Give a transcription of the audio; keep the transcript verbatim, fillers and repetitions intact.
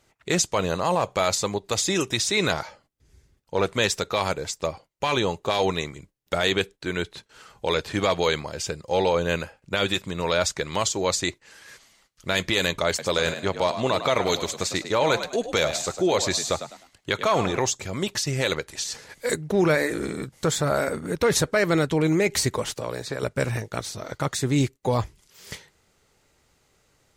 Espanjan alapäässä, mutta silti sinä olet meistä kahdesta paljon kauniimmin päivettynyt, olet hyvävoimaisen oloinen, näytit minulle äsken masuasi, näin pienen kaistaleen jopa munakarvoitustasi, ja olet upeassa kuosissa ja kauniin ruskea. Miksi helvetissä? Kuule, tuossa toissa päivänä tulin Meksikosta, olin siellä perheen kanssa kaksi viikkoa.